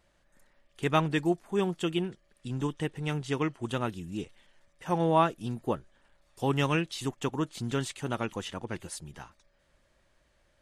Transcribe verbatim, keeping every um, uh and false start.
개방되고 포용적인 인도태평양 지역을 보장하기 위해 평화와 인권, 번영을 지속적으로 진전시켜 나갈 것이라고 밝혔습니다.